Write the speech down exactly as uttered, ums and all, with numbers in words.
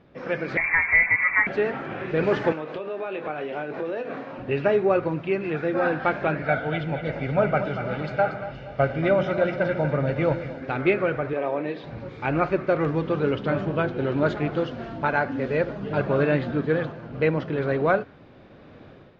Vemos como todo vale para llegar al poder, les da igual con quién, les da igual el pacto anticarpuismo que firmó el Partido Socialista. El Partido Socialista se comprometió también con el Partido Aragonés a no aceptar los votos de los tránsfugas, de los no adscritos, para acceder al poder en las instituciones. Vemos que les da igual.